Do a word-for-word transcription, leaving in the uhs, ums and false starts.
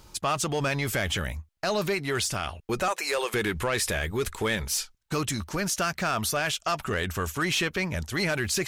Responsible manufacturing. Elevate your style without the elevated price tag with Quince. Go to quince.com slash upgrade for free shipping and three sixty